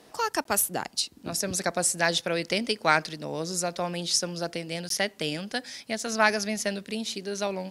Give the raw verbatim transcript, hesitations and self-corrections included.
Qual a capacidade? Nós temos a capacidade para oitenta e quatro idosos, atualmente estamos atendendo setenta, e essas vagas vêm sendo preenchidas ao longo